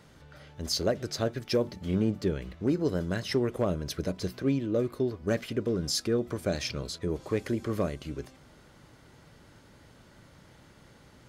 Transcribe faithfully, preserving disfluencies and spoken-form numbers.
and select the type of job that you need doing. We will then match your requirements with up to three local, reputable and skilled professionals who will quickly provide you with